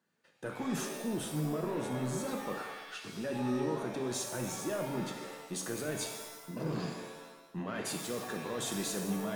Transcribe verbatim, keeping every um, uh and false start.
Такой вкусный морозный запах, что, глядя на него, хотелось озябнуть и сказать: «Мать и тетка бросились обнимать